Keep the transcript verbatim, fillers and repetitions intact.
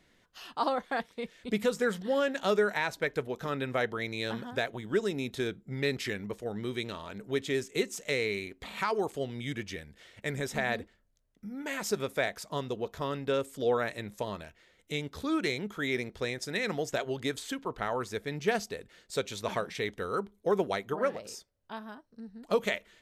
All right. Because there's one other aspect of Wakandan vibranium uh-huh. that we really need to mention before moving on, which is it's a powerful mutagen and has had mm-hmm. massive effects on the Wakanda flora and fauna, including creating plants and animals that will give superpowers if ingested, such as the heart-shaped herb or the white gorillas. Right. Uh-huh. Mm-hmm. Okay,